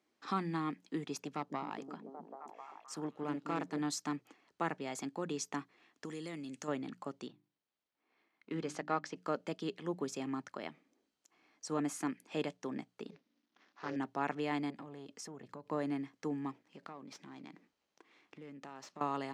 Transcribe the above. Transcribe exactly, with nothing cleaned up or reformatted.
Hannaa yhdisti vapaa-aika. Sulkulan kartanosta, Parviaisen kodista, tuli Lönnin toinen koti. Yhdessä kaksikko teki lukuisia matkoja. Suomessa heidät tunnettiin. Hanna Parviainen oli suurikokoinen, tumma ja kaunis nainen. Lönn taas vaalea,